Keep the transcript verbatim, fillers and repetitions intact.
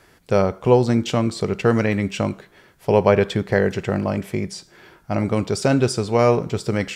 the closing chunk, so the terminating chunk, followed by the two carriage return line feeds. And I'm going to send this as well, just to make